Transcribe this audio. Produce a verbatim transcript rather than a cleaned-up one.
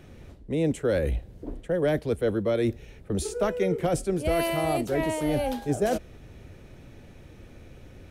Me and Trey. Trey Ratcliffe, everybody, from stuck in customs dot com. Great to see you. Is that